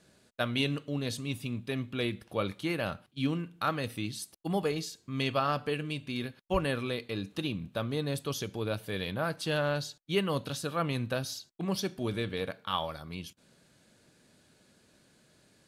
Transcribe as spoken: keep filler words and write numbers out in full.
también un Smithing Template cualquiera y un Amethyst, como veis me va a permitir ponerle el trim. También esto se puede hacer en hachas y en otras herramientas, como se puede ver ahora mismo.